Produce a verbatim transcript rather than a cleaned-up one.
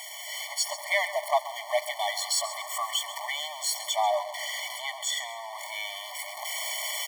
It's the parent that probably recognizes something first, brings the child into a